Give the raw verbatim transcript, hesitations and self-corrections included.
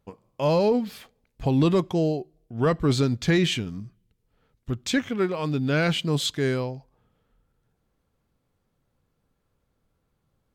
of political representation, particularly on the national scale,